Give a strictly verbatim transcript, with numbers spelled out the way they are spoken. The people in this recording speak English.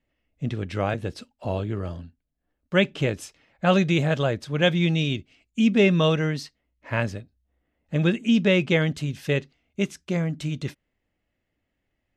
into a drive that's all your own. Brake kits, L E D headlights, whatever you need, eBay Motors has it. And with eBay Guaranteed Fit, it's guaranteed to fit.